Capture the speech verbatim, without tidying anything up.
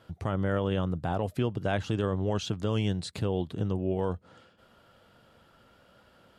primarily on the battlefield, but actually there were more civilians killed in the war